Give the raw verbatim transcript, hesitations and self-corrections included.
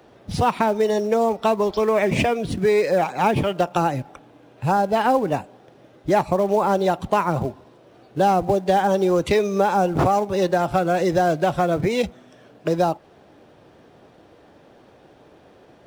صحى من النوم قبل طلوع الشمس بعشر دقائق، هذا أولى، يحرم أن يقطعه، لا بد أن يتم الفرض إذا دخل إذا دخل فيه إذا